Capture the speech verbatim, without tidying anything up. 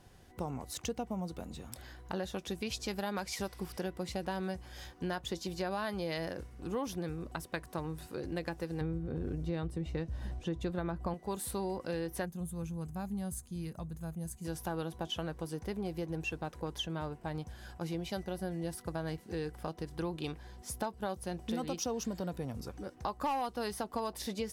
pomoc. Czy ta pomoc będzie? Ależ oczywiście w ramach środków, które posiadamy na przeciwdziałanie różnym aspektom negatywnym dziejącym się w życiu, w ramach konkursu centrum złożyło dwa wnioski. Obydwa wnioski zostały rozpatrzone pozytywnie. W jednym przypadku otrzymały panie osiemdziesiąt procent wnioskowanej kwoty, w drugim sto procent. Czyli no to przełóżmy to na pieniądze. Około, to jest około trzydzieści